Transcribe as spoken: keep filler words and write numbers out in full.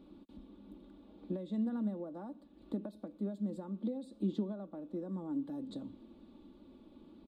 La gent de la meva edat té perspectives més àmplies i juga la partida amb avantatge.